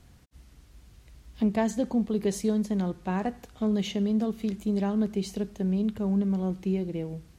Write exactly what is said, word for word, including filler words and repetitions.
En cas de complicacions en el part, el naixement del fill tindrà el mateix tractament que una malaltia greu.